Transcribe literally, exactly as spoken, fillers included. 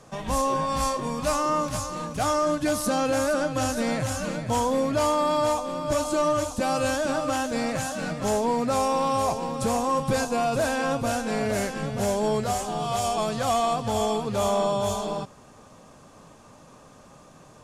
مولا تاج سر منه مولا بزرگتر منه مولا تو پدر منه مولا یا مولا